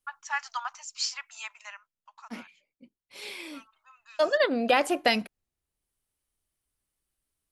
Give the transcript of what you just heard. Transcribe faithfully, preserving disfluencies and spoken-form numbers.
Sadece domates pişirip yiyebilirim. O kadar. Dümdüz. Sanırım gerçekten